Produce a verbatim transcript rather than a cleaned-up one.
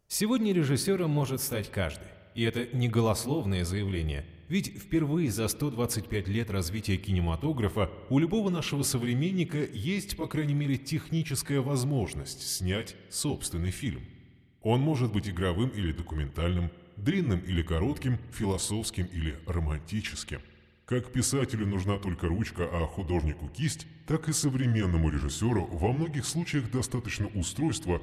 Сегодня режиссером может стать каждый. И это не голословное заявление, ведь впервые за сто двадцать пять лет развития кинематографа у любого нашего современника есть, по крайней мере, техническая возможность снять собственный фильм. Он может быть игровым или документальным, длинным или коротким, философским или романтическим. Как писателю нужна только ручка, а художнику кисть, так и современному режиссеру во многих случаях достаточно устройства,